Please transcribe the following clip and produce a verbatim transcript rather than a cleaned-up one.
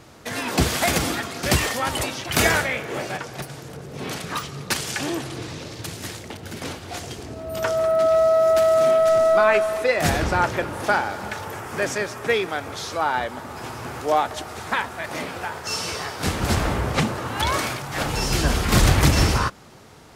Quanti schiavi! My fears are confirmed. This is demon slime. What perfect luck!